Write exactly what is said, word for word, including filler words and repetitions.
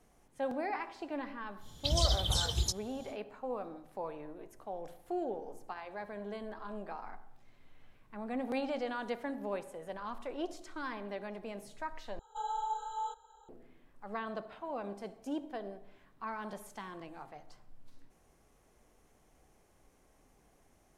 So we're actually going to have four of us read a poem for you. It's called Fools by Reverend Lynn Ungar. And we're going to read it in our different voices. And after each time, there are going to be instructions around the poem to deepen our understanding of it.